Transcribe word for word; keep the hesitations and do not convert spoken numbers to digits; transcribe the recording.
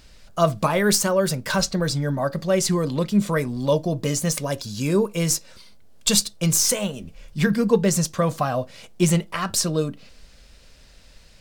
of buyers, sellers, and customers in your marketplace who are looking for a local business like you is just insane. Your Google Business Profile is an absolute